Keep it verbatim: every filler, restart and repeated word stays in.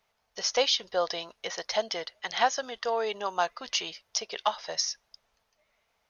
The station building is attended and has a Midori no Madoguchi ticket office.